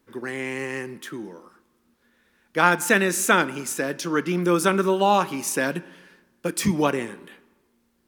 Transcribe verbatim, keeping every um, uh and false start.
grand tour. God sent his son, he said, to redeem those under the law, he said, but to what end?